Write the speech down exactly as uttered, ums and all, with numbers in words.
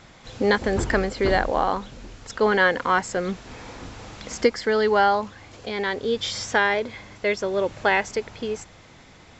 Nothing's coming through that wall. It's going on awesome. Sticks really well, and on each side there's a little plastic piece.